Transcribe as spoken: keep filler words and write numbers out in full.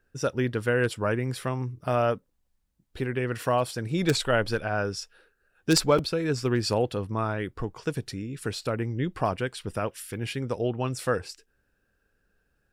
Does that lead to various writings from uh, Peter David Frost? And he describes it as, this website is the result of my proclivity for starting new projects without finishing the old ones first.